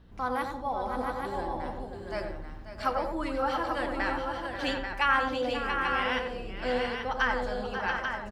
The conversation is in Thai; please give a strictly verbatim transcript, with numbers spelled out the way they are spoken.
ตอนแรกเขาบอกว่าหกเดือนนะแต่เขาก็คุยว่าถ้าเกิดแบบคลิกการคลิกการเออก็อาจจะมีแบบ